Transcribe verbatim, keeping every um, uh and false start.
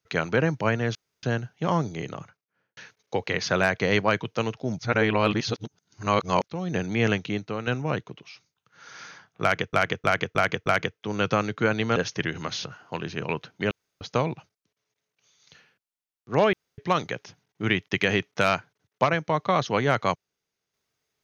korkean verenpaineeseen ja angiinaan. Kokeissa lääke ei vaikuttanut kumppareiloa lisätty. Toinen mielenkiintoinen vaikutus. Lääket, lääket, lääket, lääket, lääket tunnetaan nykyään nimellisesti-ryhmässä. Olisi ollut mielestä olla. Roy Plunkett yritti kehittää parempaa kaasua jääkaappiin